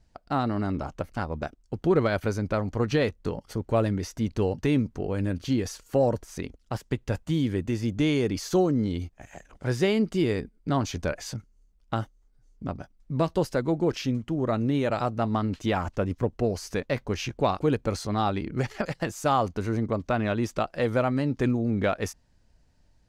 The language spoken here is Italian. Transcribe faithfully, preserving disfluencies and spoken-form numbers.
Ah, non è andata. Ah, vabbè. Oppure vai a presentare un progetto sul quale hai investito tempo, energie, sforzi, aspettative, desideri, sogni. Eh, lo presenti e non ci interessa. Ah, vabbè. Batosta a go-go, cintura nera adamantiata di proposte. Eccoci qua, quelle personali. Salto, c'ho cinquanta anni, la lista è veramente lunga e